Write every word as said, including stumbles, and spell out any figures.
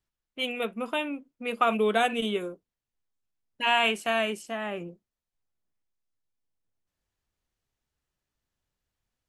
จริงแบบไม่ค่อยมีความรู้ด้านนี้เยอะใช่ใช่ใช่